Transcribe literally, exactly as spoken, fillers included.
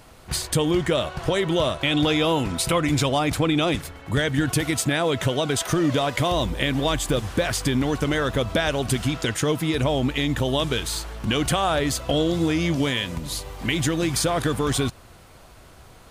Toluca, Puebla, and Leon starting July twenty-ninth. Grab your tickets now at Columbus Crew dot com and watch the best in North America battle to keep the trophy at home in Columbus. No ties, only wins. Major League Soccer versus